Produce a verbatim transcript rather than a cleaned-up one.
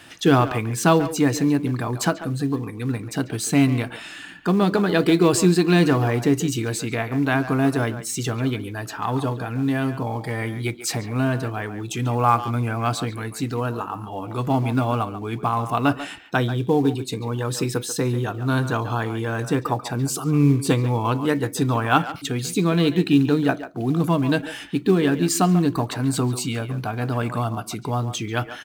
最後平收只係升一點九七，咁升幅零點零七 percent 嘅。咁啊，今日有幾個消息咧，就係即係支持個市嘅。咁第一個咧就係市場咧仍然係炒作緊呢一個嘅疫情咧，就係會轉好啦咁樣樣啦。雖然我哋知道咧，南韓嗰方面咧可能會爆發咧第二波嘅疫情，會有四十四人咧就係誒即係確診新症喎，一日之內啊。除此之外咧，亦都見到日本嗰方面咧，亦都係有啲新嘅確診數字啊。咁大家都可以講係密切關注啊。